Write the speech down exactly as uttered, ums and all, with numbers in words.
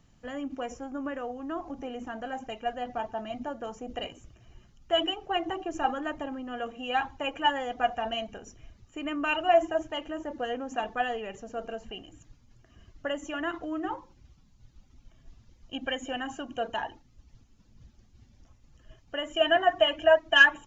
tabla de impuestos número uno utilizando las teclas de departamento dos y tres. Tenga en cuenta que usamos la terminología tecla de departamentos. Sin embargo, estas teclas se pueden usar para diversos otros fines. Presiona uno y presiona subtotal. Presiona la tecla Tax